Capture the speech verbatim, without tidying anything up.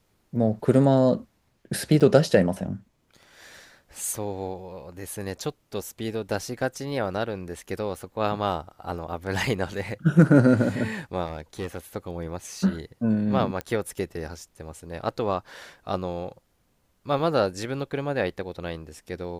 もう車、スピード出しちゃいません？そうですね。ちょっとスピード出しがちにはなるんですけど、そこはまあ、あの、危ないのでまあ、警察とかもいますし、うん。まあまあ気をつけて走ってますね。あとは、あの、まあまだ自分の車では行ったことないんですけど、